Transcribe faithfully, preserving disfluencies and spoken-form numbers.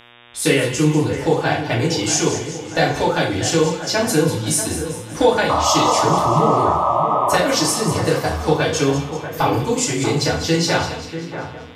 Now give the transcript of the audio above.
虽然中共的迫害还没结束，但迫害元凶江泽民已死，迫害已是穷途末路。在二十四年的反迫害中，法轮功学员讲真相。